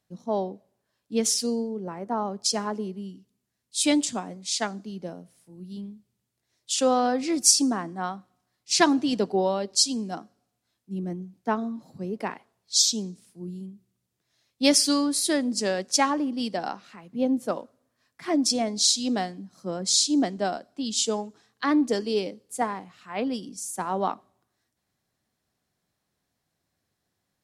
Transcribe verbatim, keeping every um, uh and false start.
以后，耶稣来到加利利，宣传上帝的福音，说日期满了，上帝的国近了，你们当悔改，信福音。耶稣顺着加利利的海边走，看见西门和西门的弟兄安德烈在海里撒网。